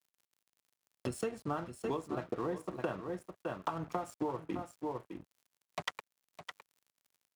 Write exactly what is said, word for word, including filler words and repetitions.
The salesman was like the rest of them, rest of them, untrustworthy.